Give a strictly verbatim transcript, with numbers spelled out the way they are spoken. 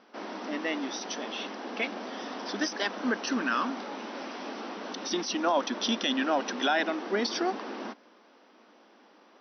and then you stretch. Okay? So this step number two now. Since you know how to kick and you know how to glide on the breaststroke,